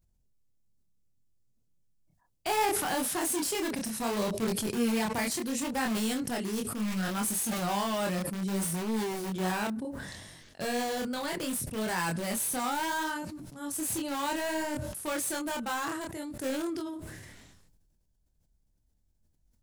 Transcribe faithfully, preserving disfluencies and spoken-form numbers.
É, fa- faz sentido o que tu falou, porque e a parte do julgamento ali com a Nossa Senhora, com Jesus, o diabo, ah, não é bem explorado. É só a Nossa Senhora forçando a barra, tentando.